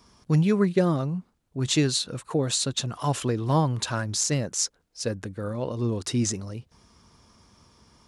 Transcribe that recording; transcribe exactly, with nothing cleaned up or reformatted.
"When you were young, which is, of course, such an awfully long time since," said the girl, a little teasingly.